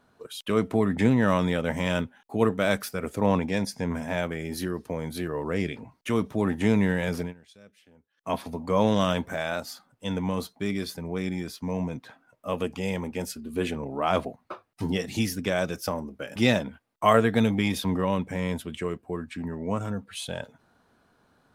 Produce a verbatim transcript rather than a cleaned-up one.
Joey Porter Junior, on the other hand, quarterbacks that are thrown against him have a zero point oh rating. Joey Porter Junior has an interception off of a goal line pass in the most biggest and weightiest moment of a game against a divisional rival. And yet he's the guy that's on the bench. Again, are there going to be some growing pains with Joey Porter Junior? one hundred percent.